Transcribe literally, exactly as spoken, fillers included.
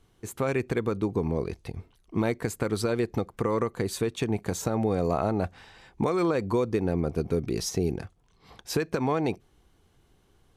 stvari treba dugo moliti. Majka starozavjetnog proroka i svećenika Samuela, Ana, molila je godinama da dobije sina. Sveta Monika